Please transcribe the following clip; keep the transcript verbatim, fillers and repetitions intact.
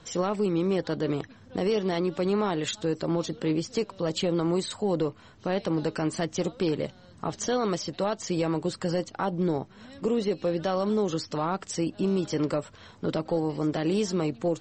силовыми методами. Наверное, они понимали, что это может привести к плачевному исходу, поэтому до конца терпели. А в целом о ситуации я могу сказать одно. Грузия повидала множество акций и митингов, но такого вандализма и порчи